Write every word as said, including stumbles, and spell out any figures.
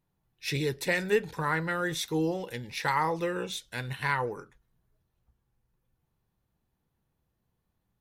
She attended primary school in Childers and Howard.